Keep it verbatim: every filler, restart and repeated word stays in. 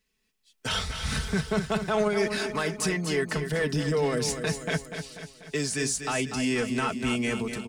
My ten year compared to yours is this idea of not being able to